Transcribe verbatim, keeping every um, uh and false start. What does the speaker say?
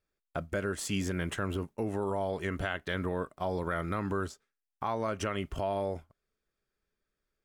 a better season in terms of overall impact and or all around numbers, a la Johnny Paul.